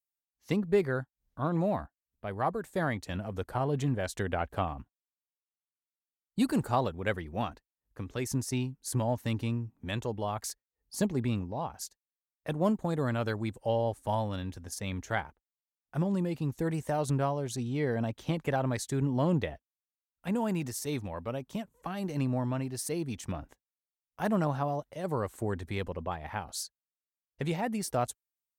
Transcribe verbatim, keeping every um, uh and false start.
Think Bigger, Earn More by Robert Farrington of the college investor dot com. You can call it whatever you want. Complacency, small thinking, mental blocks, simply being lost. At one point or another, we've all fallen into the same trap. I'm only making thirty thousand dollars a year and I can't get out of my student loan debt. I know I need to save more, but I can't find any more money to save each month. I don't know how I'll ever afford to be able to buy a house. Have you had these thoughts